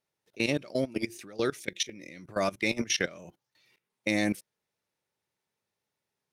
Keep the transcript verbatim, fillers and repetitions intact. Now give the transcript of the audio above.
and only thriller fiction improv game show. And